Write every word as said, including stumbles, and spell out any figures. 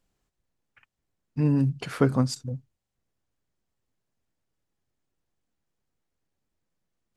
Hum, o que foi acontecer?